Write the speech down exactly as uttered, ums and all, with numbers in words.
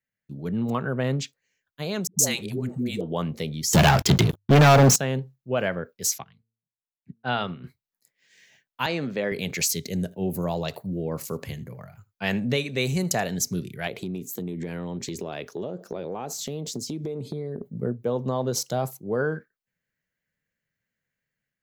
you wouldn't want revenge. I am saying it wouldn't be the one thing you set out to do. You know what I'm saying? Whatever is fine. Um, I am very interested in the overall like war for Pandora. And they they hint at it in this movie, right? He meets the new general and she's like, look, like a lot's changed since you've been here. We're building all this stuff. We're